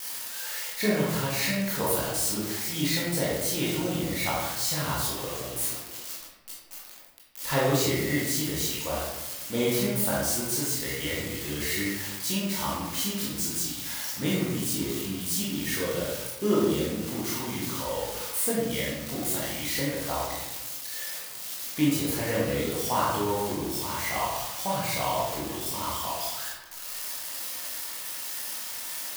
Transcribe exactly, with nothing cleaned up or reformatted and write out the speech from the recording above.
这让他深刻反思一生在戒多言上下足的功夫。他有写日记的习惯，每天反思自己的言语得失，经常批评自己没有理解语记里说的恶言不出于口，愤言不反于身的道理，并且他认为话多不如话少，话少不如话好。